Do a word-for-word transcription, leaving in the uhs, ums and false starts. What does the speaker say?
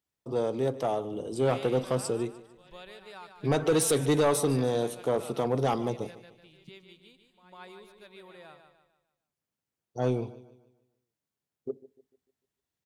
ده اللي هي بتاع ال- ذوي احتياجات خاصة دي. بس बड़े दे आखिरी المادة लسه पढ़ाई جديدة أصلا في ك- في تمريض عامة. नतीजे मिगी मायूस करी ओड़ेआ। أيوه.